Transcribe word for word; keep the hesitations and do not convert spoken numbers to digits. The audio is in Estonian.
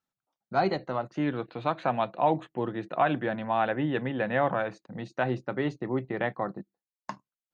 Väidetavalt siirdud sa Saksamaalt Augsburgist Albioni maale viie miljoni euro eest, mis tähistab Eesti vutirekordit.